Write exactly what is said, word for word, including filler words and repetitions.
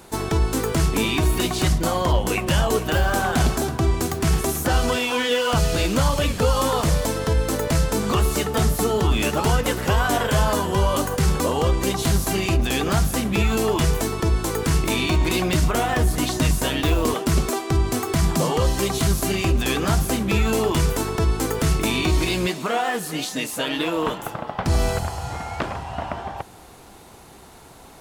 И встречать новый до утра. Самый улетный Новый год. Гости танцуют, водят хоровод. Вот и часы двенадцать бьют, и гремит праздничный салют. Вот и часы двенадцать бьют, и гремит праздничный салют.